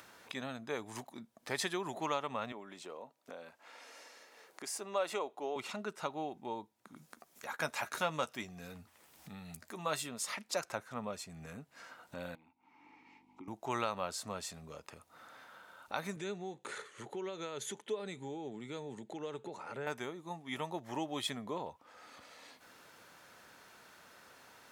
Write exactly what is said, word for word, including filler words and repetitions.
있긴 하는데 루, 대체적으로 루꼴라를 많이 올리죠. 네. 그 쓴맛이 없고 향긋하고 뭐 약간 달큰한 맛도 있는 음, 끝맛이 좀 살짝 달큰한 맛이 있는 네. 루꼴라 말씀하시는 것 같아요. 아 근데 뭐 루꼴라가 쑥도 아니고 우리가 뭐 루꼴라를 꼭 알아야 돼요? 이건 뭐 이런 거 물어보시는 거.